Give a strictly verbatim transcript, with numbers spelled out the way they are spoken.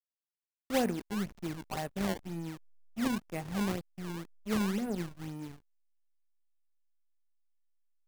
ورؤوس الآباء من كهنة واللاويين.